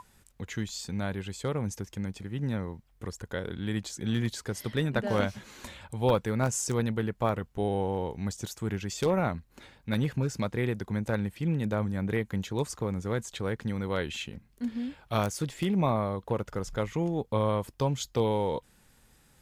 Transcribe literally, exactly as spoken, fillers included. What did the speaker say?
учусь на режиссера в Институте кино и телевидения, просто такое лирическое, лирическое отступление такое. Да. Вот, и у нас сегодня были пары по мастерству режиссера. На них мы смотрели документальный фильм недавний Андрея Кончаловского, называется «Человек неунывающий». Угу. А, суть фильма, коротко расскажу, в том, что